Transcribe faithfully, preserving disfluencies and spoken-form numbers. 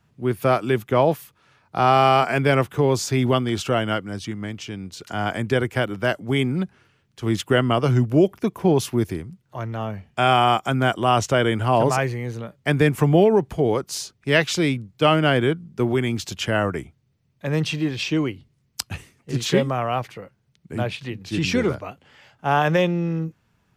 with uh, Live Golf. Uh, and then, of course, he won the Australian Open, as you mentioned, uh, and dedicated that win to his grandmother, who walked the course with him. I know. Uh, in that last eighteen holes. It's amazing, isn't it? And then from all reports, he actually donated the winnings to charity. And then she did a shoey. His grandma after it. No, she didn't. didn't she should have, but. Uh, and then